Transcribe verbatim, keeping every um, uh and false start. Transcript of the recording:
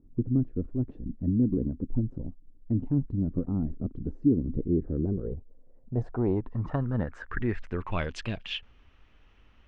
with much reflection and nibbling of the pencil, and casting of her eyes up to the ceiling to aid her memory, Miss Greeb, in ten minutes, produced the required sketch.